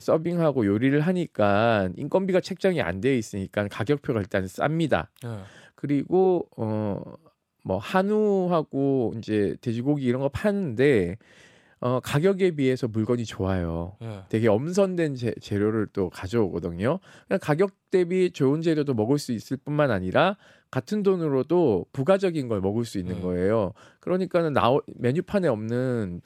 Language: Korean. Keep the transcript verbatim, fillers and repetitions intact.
서빙하고 요리를 하니까 인건비가 책정이 안 돼 있으니까 가격표가 일단 쌉니다. 네. 그리고 어 뭐 한우하고 이제 돼지고기 이런 거 파는데 어 가격에 비해서 물건이 좋아요. 네. 되게 엄선된 재, 재료를 또 가져오거든요. 그러니까 가격 대비 좋은 재료도 먹을 수 있을 뿐만 아니라 같은 돈으로도 부가적인 걸 먹을 수 있는 네. 거예요. 그러니까는 나오, 메뉴판에 없는